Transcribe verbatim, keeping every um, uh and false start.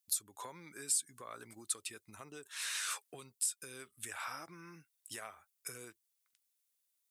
zu bekommen ist, überall im gut sortierten Handel. Und äh, wir haben, ja, äh,